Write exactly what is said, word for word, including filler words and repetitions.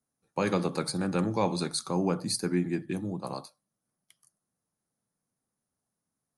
Paigaldatakse nende mugavuseks ka uued istepingid ja muud alad.